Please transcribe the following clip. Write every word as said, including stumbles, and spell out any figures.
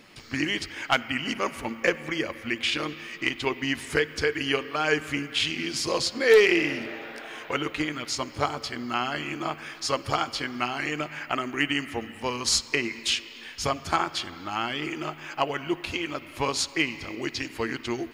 spirit and delivered from every affliction. It will be effected in your life in Jesus' name. We're looking at Psalm thirty-nine, Psalm thirty-nine, and I'm reading from verse eight. Psalm thirty-nine, and we're looking at verse eight. I'm waiting for you to